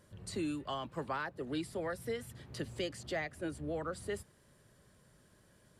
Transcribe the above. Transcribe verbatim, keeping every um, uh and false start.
to um, provide the resources to fix Jackson's water system.